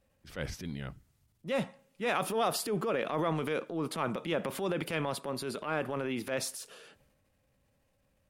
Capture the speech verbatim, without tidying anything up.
Fest, didn't you? Yeah. Yeah, I've, well, I've still got it. I run with it all the time. But yeah, before they became our sponsors, I had one of these vests.